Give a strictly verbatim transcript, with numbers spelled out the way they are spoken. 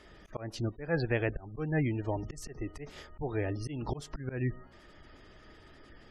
Florentino Pérez verrait d'un bon œil une vente dès cet été pour réaliser une grosse plus-value.